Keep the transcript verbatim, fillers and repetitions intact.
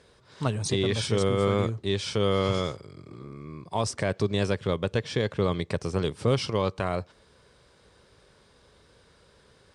Nagyon szépen és, és ö, azt kell tudni ezekről a betegségekről, amiket az előbb felsoroltál,